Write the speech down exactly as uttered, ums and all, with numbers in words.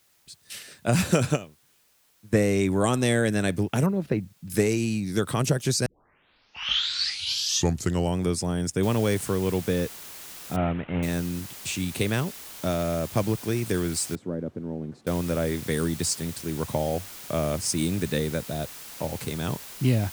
Uh, they were on there, and then I I don't know if they they their contractor said something along those lines. They went away for a little bit, um, and she came out uh, publicly. There was this write-up in Rolling Stone that I very distinctly recall uh, seeing the day that that all came out. Yeah.